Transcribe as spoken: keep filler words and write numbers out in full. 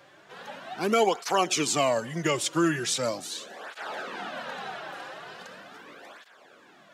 I know what crunches are. You can go screw yourselves.